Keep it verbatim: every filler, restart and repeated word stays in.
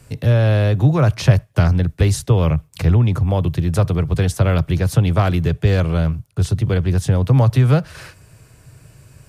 eh, Google accetta nel Play Store, che è l'unico modo utilizzato per poter installare applicazioni valide per questo tipo di applicazioni automotive,